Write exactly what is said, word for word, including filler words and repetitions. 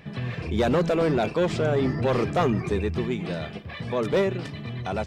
y anótalo en la cosa importante de tu vida. Volver a la